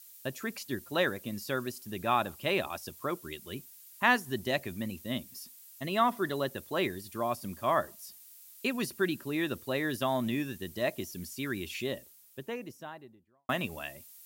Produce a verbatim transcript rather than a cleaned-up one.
A trickster cleric in service to the god of chaos, appropriately, has the deck of many things, and he offered to let the players draw some cards. It was pretty clear the players all knew that the deck is some serious shit, but they decided to draw anyway.